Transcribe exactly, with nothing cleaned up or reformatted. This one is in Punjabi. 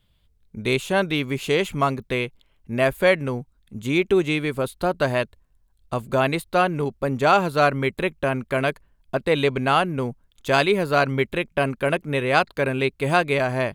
ਦੇਸ਼ਾਂ ਦੀ ਵਿਸ਼ੇਸ਼ ਮੰਗ ਤੇ ਨੈਫੈਡ ਨੂੰ ਜੀ ਟੂ ਜੀ ਵਿਵਸਥਾ ਤਹਿਤ ਅਫ਼ਗ਼ਾਨਿਸਤਾਨ ਨੂੰ ਪੰਜਾਹ ਹਜ਼ਾਰ ਮੀਟ੍ਰਿਕ ਟਨ ਕਣਕ ਅਤੇ ਲਿਬਨਾਨ ਨੂੰ ਚਾਲ੍ਹੀ ਹਜ਼ਾਰ ਮੀਟ੍ਰਿਕ ਟਨ ਕਣਕ ਨਿਰਯਾਤ ਕਰਨ ਲਈ ਕਿਹਾ ਗਿਆ ਹੈ।